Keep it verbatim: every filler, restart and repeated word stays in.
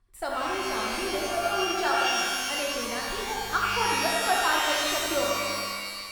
સમાને સાંભળીને ઊંચા અને તેનાથી આખો દિવસ પસાર કરી શક્યો.